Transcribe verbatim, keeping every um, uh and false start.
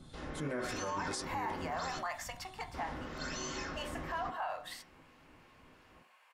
Soon after that, he disappeared. Patio in Lexington, Kentucky. He's a co-host.